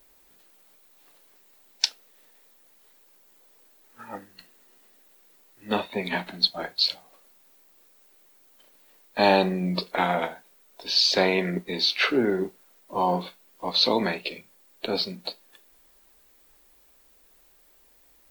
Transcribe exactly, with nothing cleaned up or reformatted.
Um, nothing happens by itself. And uh, the same is true of, of soul making. It doesn't